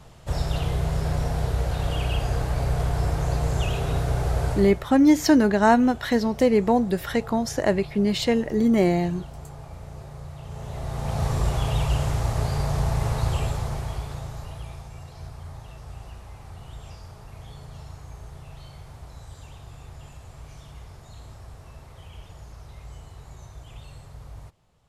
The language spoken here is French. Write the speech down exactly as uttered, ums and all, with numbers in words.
Les premiers sonogrammes présentaient les bandes de fréquences avec une échelle linéaire.